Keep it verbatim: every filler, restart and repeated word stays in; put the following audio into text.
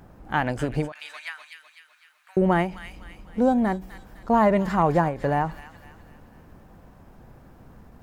อ่านหนังสือพิมพ์วันนี้แล้วยังรู้ไหมเรื่องนั้นกลายเป็นข่าวใหญ่ไปแล้ว